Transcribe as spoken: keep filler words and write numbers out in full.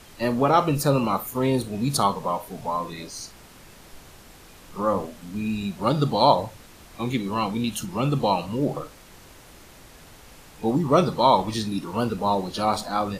And what I've been telling my friends when we talk about football is, bro, we run the ball. Don't get me wrong. We need to run the ball more. But we run the ball. We just need to run the ball with Josh Allen